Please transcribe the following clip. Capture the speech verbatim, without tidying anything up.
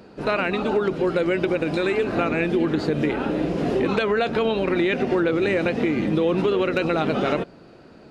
நான் அணிந்து கொண்டு போட வேண்டும் என்ற நிலையில் நான் அணிந்து கொண்டு சென்றேன். எந்த விளக்கமும் அவர்கள் ஏற்றுக்கொள்ளவில்லை. எனக்கு இந்த ஒன்பது வருடங்களாக தர